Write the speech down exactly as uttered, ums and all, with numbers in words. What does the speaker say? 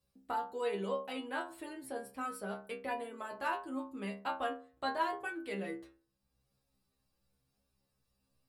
पाकोएलो एहि नव फिल्म संस्थासँ एकटा निर्माताक रूपमे अपन पदार्पण कयलथि।